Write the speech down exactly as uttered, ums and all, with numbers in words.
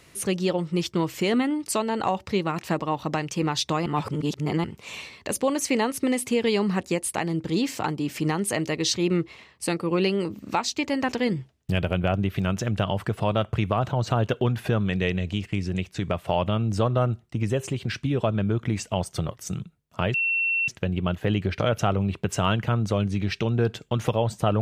Regierung nicht nur Firmen, sondern auch Privatverbraucher beim Thema Steuern nennen. Das Bundesfinanzministerium hat jetzt einen Brief an die Finanzämter geschrieben. Sönke Röhling, was steht denn da drin? Ja, darin werden die Finanzämter aufgefordert, Privathaushalte und Firmen in der Energiekrise nicht zu überfordern, sondern die gesetzlichen Spielräume möglichst auszunutzen. Heißt, wenn jemand fällige Steuerzahlungen nicht bezahlen kann, sollen sie gestundet und Vorauszahlungen